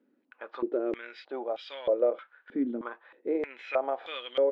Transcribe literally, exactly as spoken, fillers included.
Ett sånt där med stora salar fyllda med ensamma föremål